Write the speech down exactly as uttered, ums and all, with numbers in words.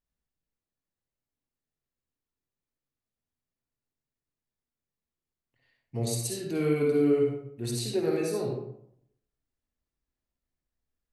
Mon style de, de- le style de ma maison.